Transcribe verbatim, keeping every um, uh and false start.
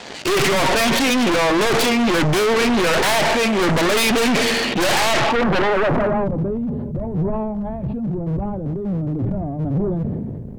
If you're thinking, you're looking, you're doing, you're acting, you're believing, your actions, whatever they ought to be, those wrong actions will invite a demon to come and he'll